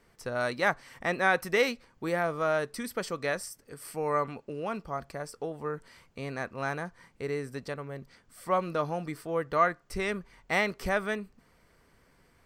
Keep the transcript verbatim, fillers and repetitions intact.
Uh, yeah, and uh, today we have uh, two special guests from one podcast over in Atlanta. It is the gentleman from the Home Before Dark, Tim and Kevin.